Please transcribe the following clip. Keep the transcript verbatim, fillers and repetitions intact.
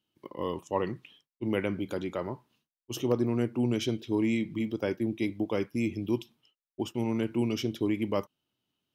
Foreign, तो madam Bikaji कामा। उसके बाद इन्होंने टू नेशन थ्योरी भी बताई थी, उनकी एक बुक आई थी हिंदुत्व, उसमें उन्होंने टू नेशन थ्योरी की बात